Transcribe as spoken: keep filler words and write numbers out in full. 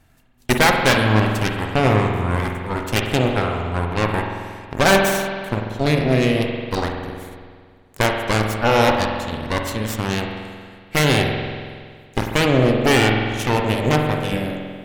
The fact that you want to take her home, or, or take him home, or whatever, that's completely elective. That, that's all up to you. That's you saying, hey, the thing you did showed me enough of you.